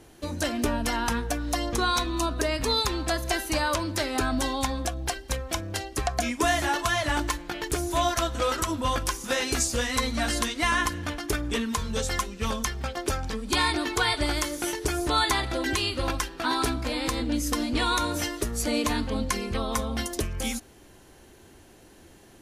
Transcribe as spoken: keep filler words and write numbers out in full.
Sueña, sueña, el mundo es tuyo. Tú ya no puedes volar conmigo, aunque mis sueños se irán contigo.